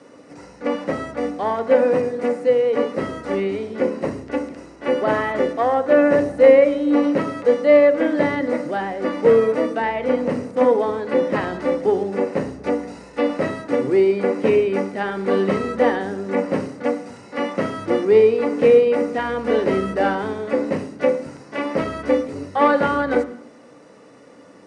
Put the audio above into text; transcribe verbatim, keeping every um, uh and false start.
Others say it's strange, while others say the devil and his wife were fighting for one ham bone. The rain came tumbling down, the rain came tumbling down.